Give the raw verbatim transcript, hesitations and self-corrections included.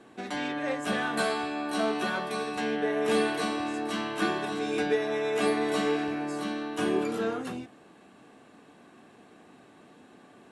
D-Base now, come down to the D-Base, to the D-Base, to the